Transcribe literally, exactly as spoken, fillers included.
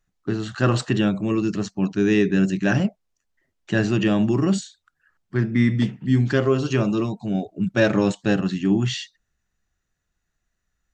Pues esos carros que llevan como los de transporte de, de reciclaje, que a veces lo llevan burros. Pues vi, vi, vi un carro de esos llevándolo como un perro, dos perros, y yo, uff,